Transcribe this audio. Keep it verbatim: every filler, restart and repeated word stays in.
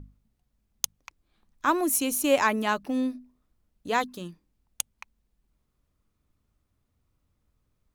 Amu siesie anyakun yake.